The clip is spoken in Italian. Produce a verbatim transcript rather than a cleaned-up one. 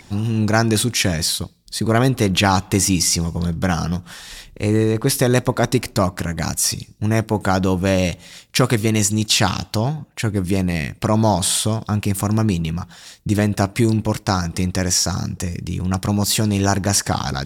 un grande successo, sicuramente è già attesissimo come brano. E questa è l'epoca TikTok, ragazzi, un'epoca dove ciò che viene snitchato, ciò che viene promosso anche in forma minima diventa più importante e interessante di una promozione in larga scala